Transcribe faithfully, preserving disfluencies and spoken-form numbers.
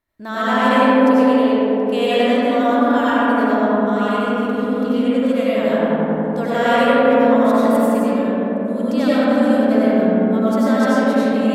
നാലായിരം കുറ്റികളിൽ കേരളത്തിൽ മാത്രം കാണപ്പെടുന്നവ ആയിരത്തി ഇരുന്നൂറ്റി എഴുപത്തിരണ്ടാണ്. തൊള്ളായിരം